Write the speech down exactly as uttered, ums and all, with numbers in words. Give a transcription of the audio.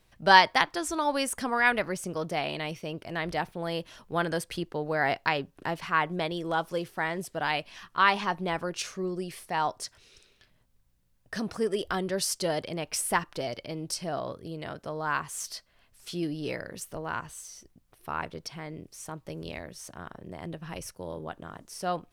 But that doesn't always come around every single day. And I think, and I'm definitely one of those people where I, I, I've had many lovely friends, but I, I have never truly felt completely understood and accepted until, you know, the last few years, the last five to ten something years, uh, in the end of high school and whatnot. So